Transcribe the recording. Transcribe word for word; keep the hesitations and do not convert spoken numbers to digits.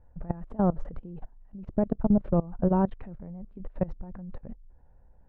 "By ourselves," said he, and he spread upon the floor a large cover and emptied the first bag into it.